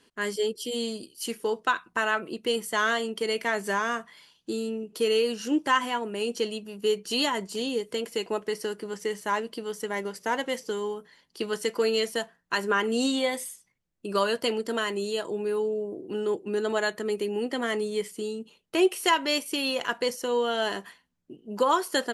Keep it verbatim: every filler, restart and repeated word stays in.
A gente, se for pa- parar e pensar em querer casar, em querer juntar realmente ali, viver dia a dia, tem que ser com uma pessoa que você sabe que você vai gostar da pessoa, que você conheça as manias. Igual eu tenho muita mania, o meu, no- o meu namorado também tem muita mania, assim. Tem que saber se a pessoa gosta